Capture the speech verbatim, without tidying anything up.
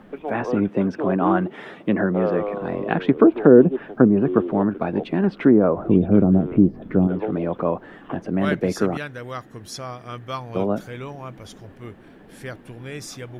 fascinating things going on in her music. I actually first heard her music performed by the Janus Trio, who we heard on that piece, Drawings from Mayoko. That's Amanda ouais, Baker. C'est bien d'avoir comme ça un banc très long, hein, parce qu'on peut faire tourner s'il y a beaucoup